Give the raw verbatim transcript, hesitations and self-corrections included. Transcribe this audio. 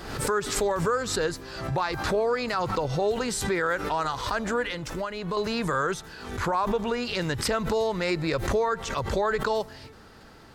first four verses by pouring out the Holy Spirit on one hundred twenty believers, probably in the temple, maybe a porch, a portico.